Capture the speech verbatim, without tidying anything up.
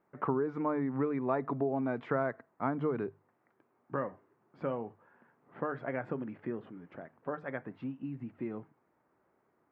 charisma, really likable on that track. I enjoyed it. Bro, so first I got so many feels from the track. First I got the G-Eazy feel.